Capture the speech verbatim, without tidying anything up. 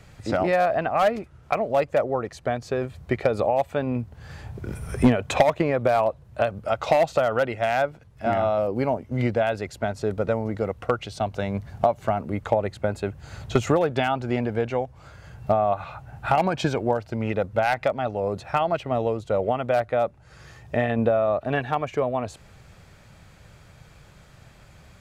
So. Yeah, and I, I don't like that word expensive, because often, you know, talking about a, a cost I already have, yeah. uh, we don't view that as expensive, but then when we go to purchase something up front, we call it expensive. So it's really down to the individual. Uh, how much is it worth to me to back up my loads? How much of my loads do I want to back up? And, uh, and then how much do I want to spend?